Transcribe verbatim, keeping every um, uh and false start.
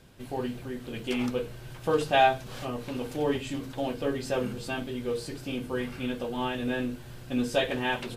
forty-three for the game, but first half uh, from the floor you shoot only thirty-seven percent, but you go sixteen for eighteen at the line, and then in the second half it's